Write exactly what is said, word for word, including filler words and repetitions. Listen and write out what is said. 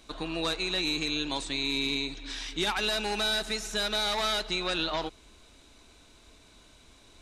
وإليه المصير يعلم ما في السماوات والأرض